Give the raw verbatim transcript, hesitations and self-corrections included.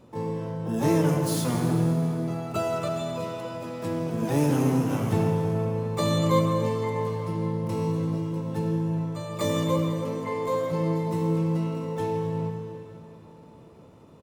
Little song, little love.